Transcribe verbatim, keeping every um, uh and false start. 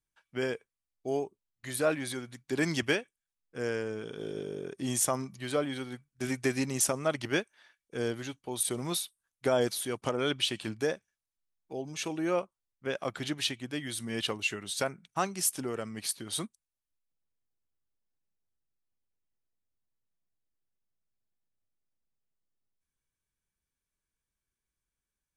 Ve o güzel yüzüyor dediklerin gibi eee, insan güzel yüzüyor dedi- dediğin insanlar gibi eee, vücut pozisyonumuz gayet suya paralel bir şekilde olmuş oluyor ve akıcı bir şekilde yüzmeye çalışıyoruz. Sen hangi stili öğrenmek istiyorsun?